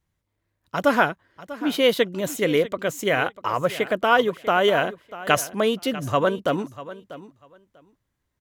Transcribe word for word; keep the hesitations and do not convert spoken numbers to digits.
अतः विशेषज्ञस्य लेपकस्य आवश्यकतायुक्ताय कस्मैचित् भवन्तम्